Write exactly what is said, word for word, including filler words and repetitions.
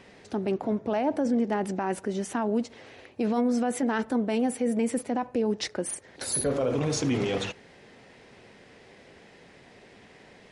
Também completa as unidades básicas de saúde e vamos vacinar também as residências terapêuticas. Secretária, do recebimento